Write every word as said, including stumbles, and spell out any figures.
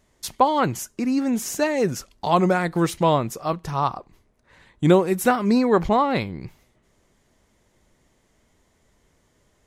Response. It even says automatic response up top. You know, it's not me replying.